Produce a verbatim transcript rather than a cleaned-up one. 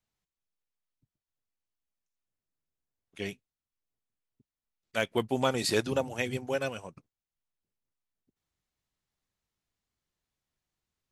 Ok. El cuerpo humano, y si es de una mujer bien buena, mejor.